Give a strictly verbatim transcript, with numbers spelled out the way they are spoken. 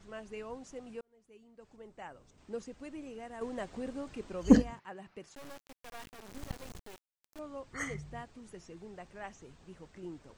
Más de once millones de indocumentados. No se puede llegar a un acuerdo que provea a las personas que trabajan duramente solo un estatus de segunda clase, dijo Clinton.